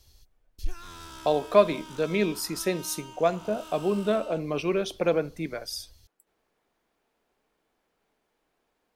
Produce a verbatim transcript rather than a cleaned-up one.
El Codi de mil sis-cents cinquanta abunda en mesures preventives.